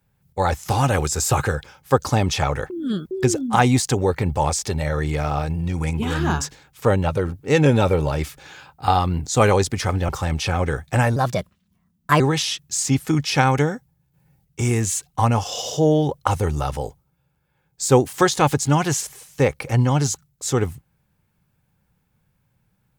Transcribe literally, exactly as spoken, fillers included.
or I thought I was a sucker for clam chowder. Because mm. I used to work in Boston area, New England, yeah. for another, in another life. Um, so I'd always be traveling down clam chowder. And I loved it. Irish seafood chowder is on a whole other level. So first off, it's not as thick and not as sort of